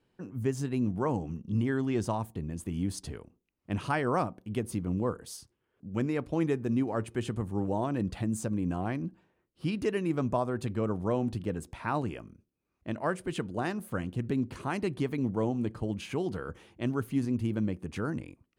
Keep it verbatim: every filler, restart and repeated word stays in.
aren't visiting Rome nearly as often as they used to. And higher up, it gets even worse. When they appointed the new Archbishop of Rouen in ten seventy-nine, he didn't even bother to go to Rome to get his pallium. And Archbishop Lanfranc had been kind of giving Rome the cold shoulder and refusing to even make the journey.